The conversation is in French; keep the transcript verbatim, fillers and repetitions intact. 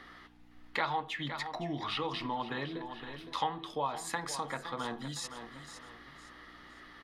quarante-huit cours Georges Mandel, trente-trois cinq cent quatre-vingt-dix